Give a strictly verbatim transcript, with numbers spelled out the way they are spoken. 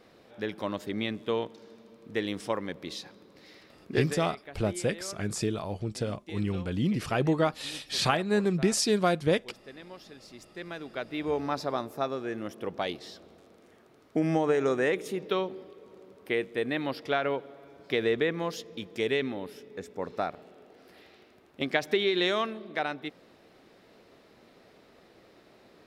del conocimiento del informe PISA. Hinter Platz sechs, ein Zähler auch unter Union Berlin. Die Freiburger scheinen ein bisschen weit weg. Tenemos el sistema educativo más avanzado de nuestro país. Un modelo de éxito que tenemos claro que debemos y queremos exportar. En Castilla y León garantizamos